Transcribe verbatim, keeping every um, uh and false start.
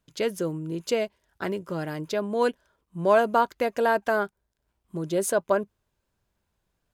आमचे जमनीचें आनी घरांचें मोल मळबाक तेंकलां आतां. म्हजें सपन